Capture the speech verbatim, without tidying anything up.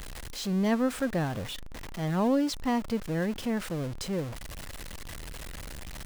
She never forgot it, and always packed it very carefully, too.